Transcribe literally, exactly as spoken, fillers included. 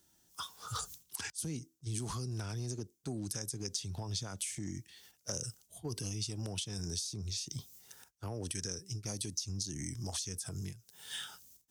所以你如何拿捏这个度，在这个情况下去呃获得一些陌生人的信息，然后我觉得应该就仅止于某些层面。